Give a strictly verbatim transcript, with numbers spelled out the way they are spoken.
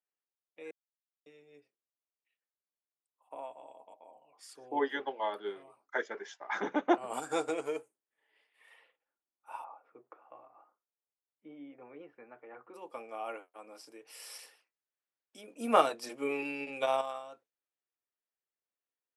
え、ええ。はあ、そういうのがあるか。会社でした。ああ。ああ、そっか。いいでもいいすね、なんか躍動感がある話で。い今自分が